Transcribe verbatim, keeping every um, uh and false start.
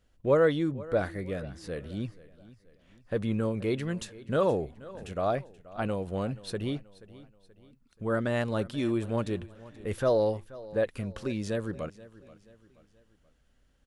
"What are you back again?" said he. "Have you no engagement?" "No," answered I. "I know of one," said he. "Where a man like you is wanted, a fellow that can please everybody."